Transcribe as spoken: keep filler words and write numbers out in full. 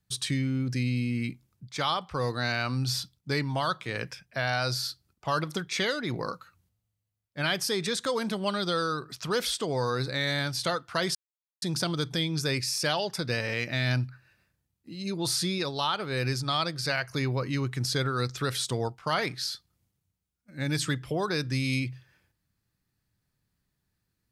to the job programs they market as part of their charity work. And I'd say just go into one of their thrift stores and start pricing some of the things they sell today, and you will see a lot of it is not exactly what you would consider a thrift store price. And it's reported the